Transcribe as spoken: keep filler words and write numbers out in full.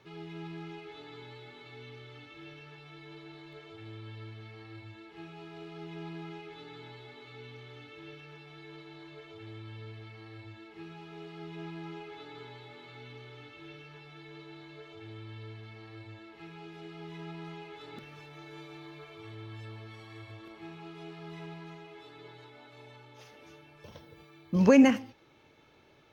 Buenas